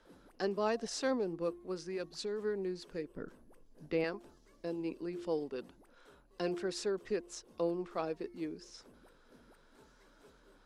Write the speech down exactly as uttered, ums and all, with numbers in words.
And by the sermon book was the Observer newspaper, damp and neatly folded, and for Sir Pitt's own private use.